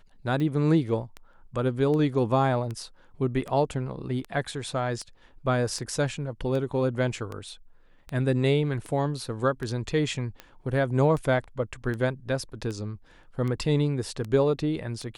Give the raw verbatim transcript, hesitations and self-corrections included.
not even legal, but of illegal violence, would be alternately exercised by a succession of political adventurers, and the name and forms of representation would have no effect but to prevent despotism from attaining the stability and security